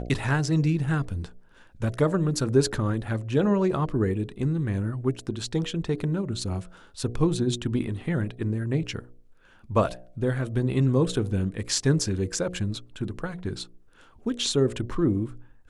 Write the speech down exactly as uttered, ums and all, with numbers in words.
It has indeed happened that governments of this kind have generally operated in the manner which the distinction taken notice of supposes to be inherent in their nature. But there have been in most of them extensive exceptions to the practice, which serve to prove